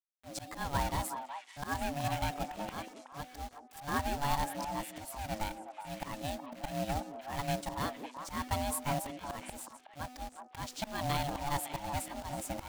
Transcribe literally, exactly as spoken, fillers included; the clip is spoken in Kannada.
ಜಿಕಾ ವೈರಸ್ ಫ್ಲಾವಿವೀರಿಡೆ ಕುಟುಂಬ ಮತ್ತು ಫ್ಲಾವಿವೈರಸ್ನಿಂದ ಸೇರಿದೆ. ಹೀಗಾಗಿ ರೈಲು, ಹಳದಿ ಜ್ವರ, ಜಾಪನೀಸ್ ಎನ್ಸೆಫಾಲಿಟಿಸ್ ಮತ್ತು ಪಶ್ಚಿಮ ನೈಲ್ ವೈರಸ್ಗಳಿಗೆ ಸಂಬಂಧಿಸಿದೆ.